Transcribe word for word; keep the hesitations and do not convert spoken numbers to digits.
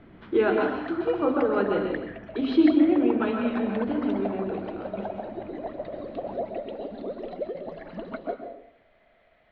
Yeah, I totally forgot about that. If she didn't remind me, I wouldn't have remembered, to be honest.